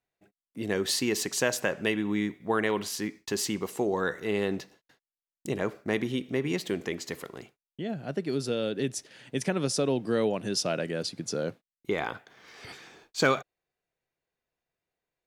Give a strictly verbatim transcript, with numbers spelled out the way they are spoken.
you know, see a success that maybe we weren't able to see to see before, and you know, maybe he maybe he is doing things differently. Yeah, I think it was a it's it's kind of a subtle grow on his side, I guess you could say. Yeah. So